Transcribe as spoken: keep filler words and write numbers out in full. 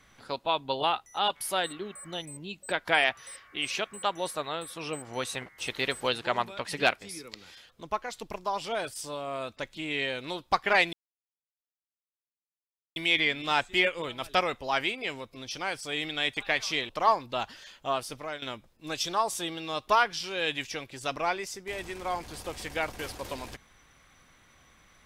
Хелпа была абсолютно никакая. И счет на табло становится уже восемь-четыре в пользу команды Toxic Garpies. Но пока что продолжаются такие, ну, по крайней мере, на, пер... Ой, на второй половине вот начинаются именно эти качели. Раунд, да, а, все правильно, начинался именно так же. Девчонки забрали себе один раунд из Toxic Garpies, потом